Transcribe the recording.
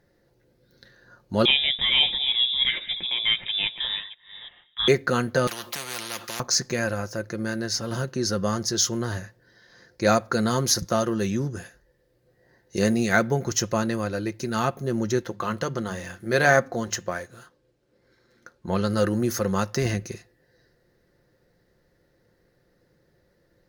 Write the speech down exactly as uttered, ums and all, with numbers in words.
ایک کانٹا روتے ہوئے اللہ پاک سے کہہ رہا تھا کہ میں نے صالحہ کی زبان سے سنا ہے کہ آپ کا نام ستار العیوب ہے، یعنی عیبوں کو چھپانے والا، لیکن آپ نے مجھے تو کانٹا بنایا، میرا عیب کون چھپائے گا؟ مولانا رومی فرماتے ہیں کہ